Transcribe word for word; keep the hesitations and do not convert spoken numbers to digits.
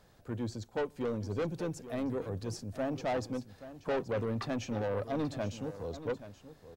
produces, quote, feelings of impotence, anger, or disenfranchisement, quote, whether intentional or unintentional, close quote,